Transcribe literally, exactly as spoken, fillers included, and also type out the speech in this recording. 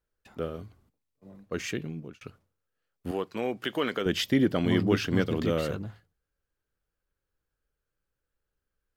Да. По ощущениям больше. Вот, ну, прикольно, когда четыре там, может и быть, больше метров, да. пятьдесят, да.